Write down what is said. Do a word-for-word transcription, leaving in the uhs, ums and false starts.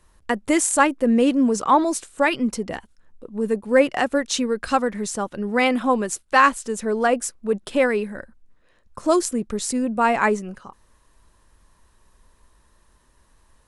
At this sight the maiden was almost frightened to death, but with a great effort she recovered herself and ran home as fast as her legs would carry her, closely pursued by Eisenkopf.